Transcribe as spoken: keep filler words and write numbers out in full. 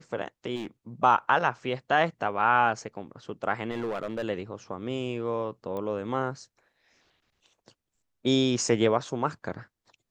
diferente. Y va a la fiesta esta, va, se compra su traje en el lugar donde le dijo su amigo, todo lo demás, y se lleva su máscara.